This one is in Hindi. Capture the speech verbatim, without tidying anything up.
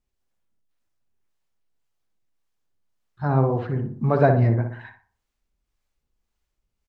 हाँ वो फिर मजा नहीं आएगा।